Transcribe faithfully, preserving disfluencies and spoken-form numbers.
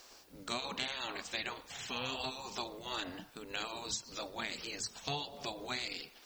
go down if they don't follow the one who knows the way. He is called the way